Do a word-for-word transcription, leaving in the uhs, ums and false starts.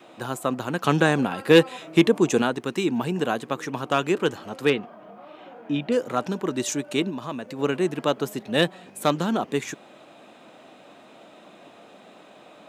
දහස් සන්ධාන කණ්ඩායම් නායක හිටපු ජනාධිපති මහින්ද රාජපක්ෂ මහතාගේ ප්‍රධානත්වයෙන් ඊට රත්නපුර දිස්ත්‍රික්කයෙන් මහා මැතිවරණයට ඉදිරිපත්ව සිටින සන්ධාන අපේක්ෂක